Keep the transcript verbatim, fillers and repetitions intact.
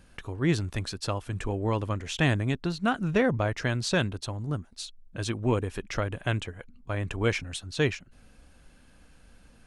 Practical reason thinks itself into a world of understanding, it does not thereby transcend its own limits, as it would if it tried to enter it by intuition or sensation.